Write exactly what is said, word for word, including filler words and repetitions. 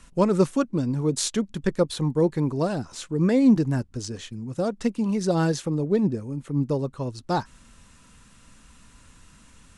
One of the footmen, who had stooped to pick up some broken glass, remained in that position without taking his eyes from the window and from Dólokhov's back.